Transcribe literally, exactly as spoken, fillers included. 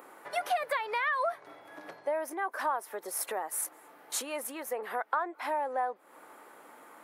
You can't die now! There is no cause for distress. She is using her unparalleled